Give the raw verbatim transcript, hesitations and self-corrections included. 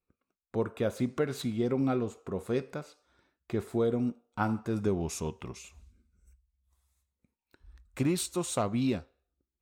porque así persiguieron a los profetas que fueron antes de vosotros. Cristo sabía